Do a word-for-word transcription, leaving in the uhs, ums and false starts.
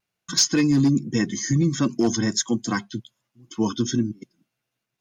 Verstrengeling bij de gunning van overheidscontracten moet worden vermeden.